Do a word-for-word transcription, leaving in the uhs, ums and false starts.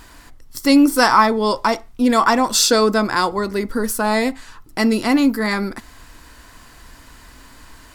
things that I will, I you know, I don't show them outwardly per se. And the Enneagram